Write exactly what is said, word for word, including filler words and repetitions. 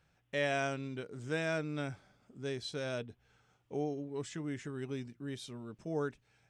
And then they said, oh, well, should we should we release a report?